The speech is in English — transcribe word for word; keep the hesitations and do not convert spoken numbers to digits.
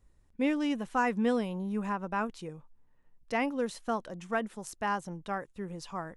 Merely the five million you have about you. Danglars felt a dreadful spasm dart through his heart.